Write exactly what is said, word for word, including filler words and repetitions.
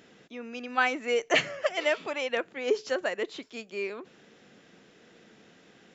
you minimize it and then put it in the fridge just like the tricky game